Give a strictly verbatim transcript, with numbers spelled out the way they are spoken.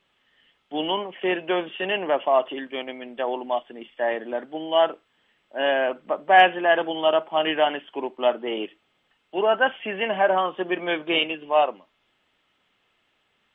bunun Firdevsinin vəfatı il dönümündə olmasını istəyirlər. Bunlar, e, bəziləri bunlara paniranist qruplar deyir. Burada sizin hər hansı bir mövqeyiniz varmı?